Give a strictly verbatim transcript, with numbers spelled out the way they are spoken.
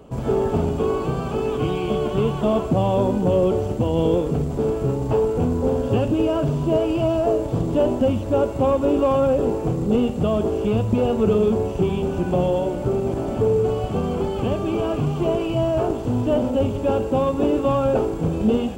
To pomoc swą, żeby jeszcze, jeszcze tej światowej wojny do ciebie wrócić mógł. Żeby jeszcze, jeszcze tej światowej wojny